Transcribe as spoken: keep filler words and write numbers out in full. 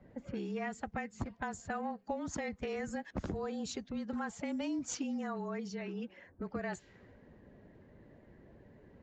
E essa participação, com certeza, foi instituída uma sementinha hoje aí no coração